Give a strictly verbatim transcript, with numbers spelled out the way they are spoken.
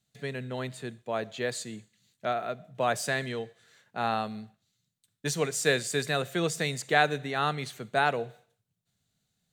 been anointed by Jesse, uh, by Samuel. Um, this is what it says. It says, now the Philistines gathered the armies for battle.